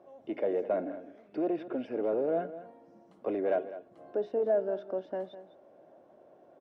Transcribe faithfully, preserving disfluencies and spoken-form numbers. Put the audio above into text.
Y Cayetana, ¿tú eres conservadora o liberal? Pues soy las dos cosas.